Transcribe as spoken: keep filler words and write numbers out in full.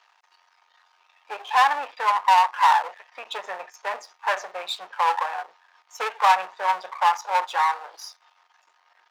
The Academy Film Archive features an extensive preservation program, safeguarding films across all genres.